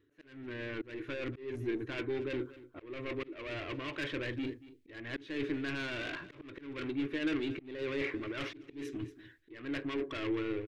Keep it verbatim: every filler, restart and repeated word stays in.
مثلا زي فاير بيز بتاع جوجل او لافابول او أو مواقع شبه دي، يعني هل شايف انها هتاخد مكان المبرمجين فعلا؟ ويمكن نلاقي واحد ما بيعرفش يكتب اسمه يعمل لك موقع و-